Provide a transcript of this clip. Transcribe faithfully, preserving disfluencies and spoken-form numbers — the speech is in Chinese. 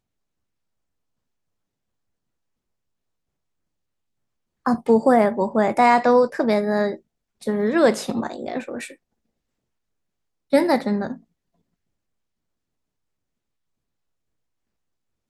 啊，不会不会，大家都特别的，就是热情吧，应该说是真的真的。